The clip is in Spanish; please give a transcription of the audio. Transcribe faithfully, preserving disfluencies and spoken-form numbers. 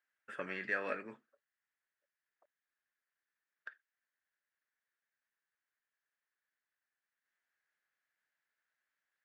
familia o algo.